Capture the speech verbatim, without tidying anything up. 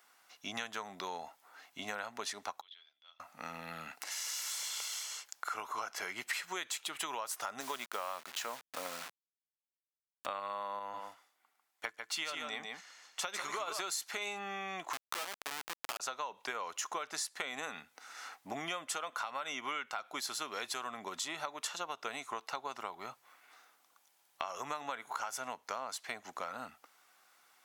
이 년 정도, 이 년에 한 번씩은 바꿔줘야 된다. 음, 그럴 것 같아요. 이게 피부에 직접적으로 와서 닿는 거니까, 그쵸? 네. 어, 백지현님. 자디 그거, 그거 아세요? 스페인 국가는 가사가 없대요. 축구할 때 스페인은 묵념처럼 가만히 입을 닫고 있어서 왜 저러는 거지? 하고 찾아봤더니 그렇다고 하더라고요. 아, 음악만 있고 가사는 없다. 스페인 국가는.